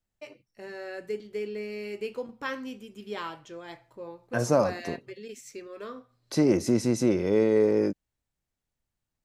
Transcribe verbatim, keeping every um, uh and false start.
eh, del- delle- dei compagni di, di viaggio, ecco, questo è Esatto. bellissimo, no? Sì, sì, sì, sì. e